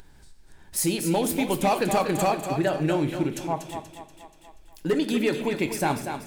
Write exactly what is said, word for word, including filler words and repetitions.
See, See most people talk and talk and talk, talk without knowing who to talk to. Let me give you a quick example.